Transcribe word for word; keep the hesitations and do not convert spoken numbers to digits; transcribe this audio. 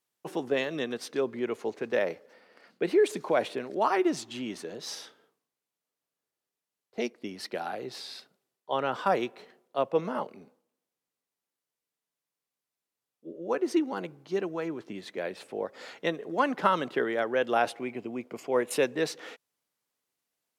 Beautiful then, and it's still beautiful today. But here's the question: why does Jesus take these guys on a hike up a mountain? What does he want to get away with these guys for? And one commentary I read last week or the week before, it said this: